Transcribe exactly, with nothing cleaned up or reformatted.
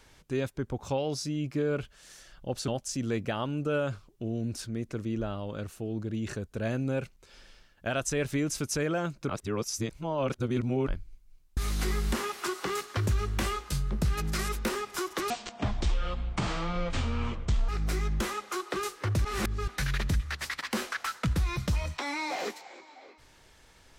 D F B-Pokalsieger, absolute Nazi-Legende und mittlerweile auch erfolgreicher Trainer. Er hat sehr viel zu erzählen. Der Wilmur.